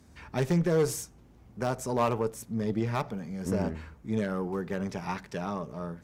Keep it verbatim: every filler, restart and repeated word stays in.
I think there's that's a lot of what's maybe happening is mm. that, you know, we're getting to act out our